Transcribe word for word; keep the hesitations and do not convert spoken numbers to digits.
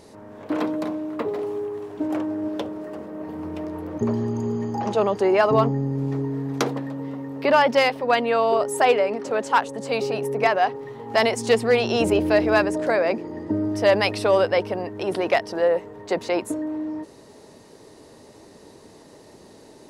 And John will do the other one. Good idea for when you're sailing to attach the two sheets together. Then it's just really easy for whoever's crewing to make sure that they can easily get to the jib sheets.